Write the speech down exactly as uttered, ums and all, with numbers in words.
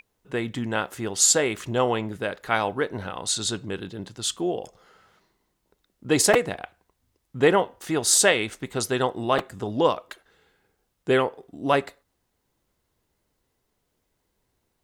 they do not feel safe knowing that Kyle Rittenhouse is admitted into the school. They say that. They don't feel safe because they don't like the look. They don't like